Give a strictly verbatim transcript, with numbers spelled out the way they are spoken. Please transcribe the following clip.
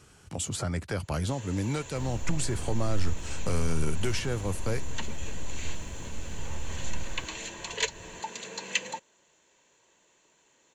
Je pense au Saint-Nectaire par exemple, mais notamment tous ces fromages euh, de chèvre frais.